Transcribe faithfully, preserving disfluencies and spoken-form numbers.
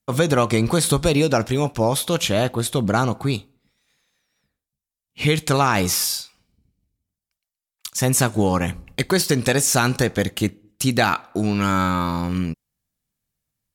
vedrò che in questo periodo al primo posto c'è questo brano qui, Heart Lies, senza cuore. E questo è interessante perché ti dà una